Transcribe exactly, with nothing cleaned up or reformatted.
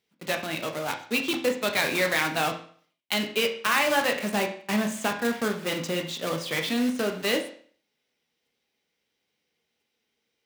It definitely overlaps. We keep this book out year-round, though. And it, I love it because I'm a sucker for vintage illustrations. So this